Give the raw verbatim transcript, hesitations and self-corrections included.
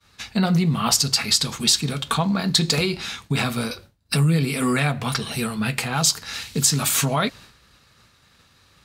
And I'm the master taster of whiskey dot com, and today we have a, a really a rare bottle here on my cask. It's a Laphroaig.